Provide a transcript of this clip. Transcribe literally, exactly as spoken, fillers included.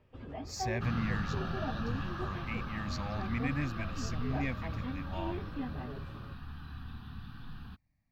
seven years old, eight years old. I mean, it has been a significantly long